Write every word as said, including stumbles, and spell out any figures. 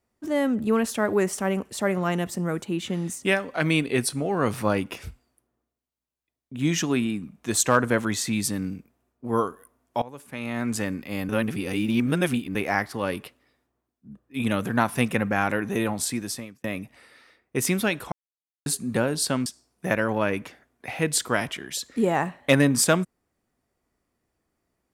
them? You want to start with starting starting lineups and rotations? Yeah, I mean, it's more of like usually the start of every season where all the fans and and they act like, you know, they're not thinking about it, or they don't see the same thing. It seems like Carlos does some that are like head scratchers. Yeah. And then some